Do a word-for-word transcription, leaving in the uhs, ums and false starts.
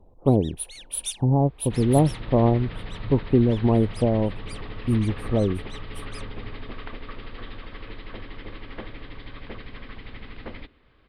place. I have for the last time spoken of myself in this place.